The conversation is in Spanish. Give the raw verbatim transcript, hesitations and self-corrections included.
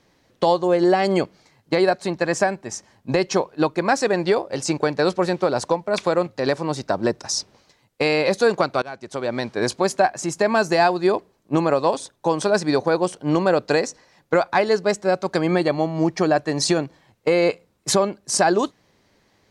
todo el año. Y hay datos interesantes. De hecho, lo que más se vendió, el cincuenta y dos por ciento de las compras, fueron teléfonos y tabletas. Eh, esto en cuanto a gadgets, obviamente. Después está sistemas de audio, número dos, consolas y videojuegos, número tres. Pero ahí les va este dato que a mí me llamó mucho la atención. Eh, son salud,